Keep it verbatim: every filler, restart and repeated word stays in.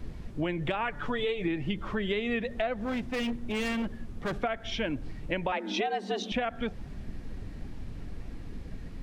When God created, He created everything in perfection. And by Genesis chapter